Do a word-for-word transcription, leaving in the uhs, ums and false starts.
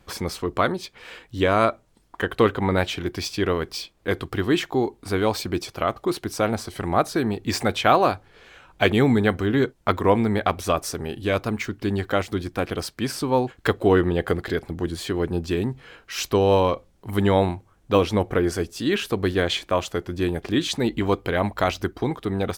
на свою память, я, как только мы начали тестировать эту привычку, завел себе тетрадку специально с аффирмациями, и сначала они у меня были огромными абзацами. Я там чуть ли не каждую деталь расписывал, какой у меня конкретно будет сегодня день, что в нем должно произойти, чтобы я считал, что этот день отличный, и вот прям каждый пункт у меня